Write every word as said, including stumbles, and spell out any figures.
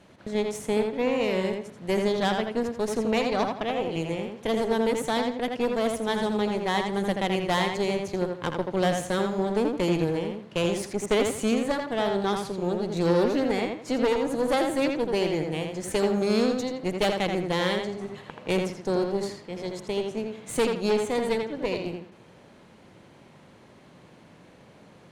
A gente sempre desejava que fosse o melhor para ele, né? Trazendo uma mensagem para que houvesse mais a humanidade, mais a caridade entre a população, o mundo inteiro, né? Que é isso que precisa para o nosso mundo de hoje, né? Tivemos os exemplos dele, né? De ser humilde, de ter a caridade entre todos, que a gente tem que seguir esse exemplo dele.